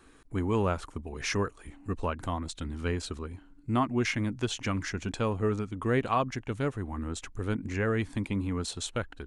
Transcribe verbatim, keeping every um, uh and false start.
"We will ask the boy shortly," replied Coniston evasively, not wishing at this juncture to tell her that the great object of everyone was to prevent Jerry thinking he was suspected.